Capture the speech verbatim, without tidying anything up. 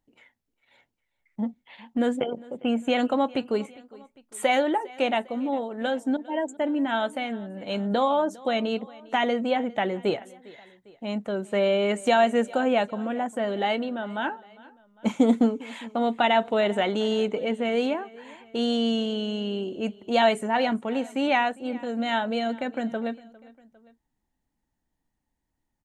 No sé, si hicieron como pico y cédula, que era como los números terminados en, en dos, pueden ir tales días y tales días. Entonces, yo a veces cogía como la cédula de mi mamá, como para poder salir ese día. Y, y, y a veces habían policías y entonces me daba miedo que de pronto me